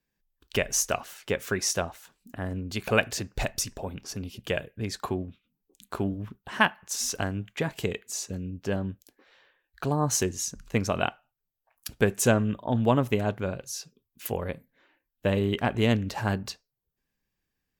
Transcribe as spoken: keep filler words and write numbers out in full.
get stuff, get free stuff. And you collected Pepsi points and you could get these cool cool hats and jackets and um, glasses, things like that. But um, on one of the adverts for it, they at the end had